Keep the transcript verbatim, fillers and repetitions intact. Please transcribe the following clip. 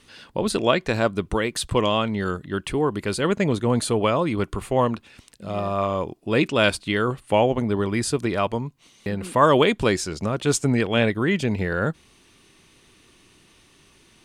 What was it like to have the brakes put on your, your tour? Because everything was going so well. You had performed uh, late last year following the release of the album in faraway places, not just in the Atlantic region here.